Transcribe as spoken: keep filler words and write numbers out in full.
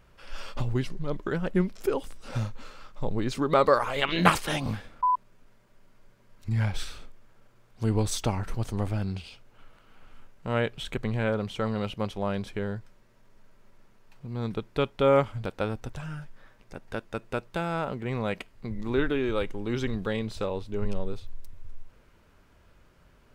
Always remember I am filth. Always remember I am nothing. Yes, we will start with revenge. Alright, skipping ahead. I'm sorry I'm gonna miss a bunch of lines here. I'm getting like, literally like losing brain cells doing all this.